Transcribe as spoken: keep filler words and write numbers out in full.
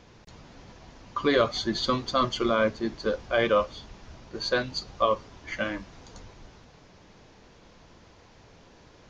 Kleos is sometimes related to eidos, the sense of shame.